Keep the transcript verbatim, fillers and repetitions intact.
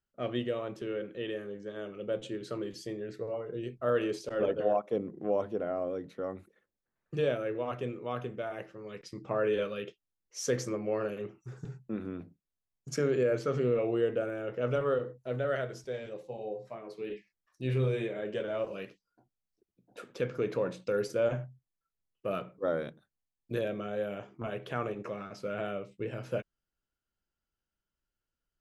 I'll be going to an eight a.m. exam, and I bet you some of these seniors will already already started like their, walking walking out like drunk. Yeah, like walking walking back from like some party at like six in the morning. Mm-hmm. So yeah, it's definitely a weird dynamic. I've never I've never had to stay the full finals week. Usually I get out like t- typically towards Thursday, but right. Yeah, my uh, my accounting class I have we have that